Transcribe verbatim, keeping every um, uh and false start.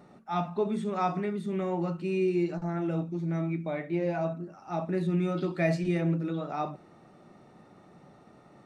आपको भी सुन, आपने भी सुना होगा कि हाँ लवकुश नाम की पार्टी है। आप आपने सुनी हो तो कैसी है, मतलब आप